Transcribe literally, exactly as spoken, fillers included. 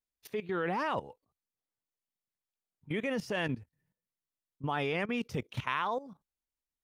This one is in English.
figure it out. You're going to send Miami to Cal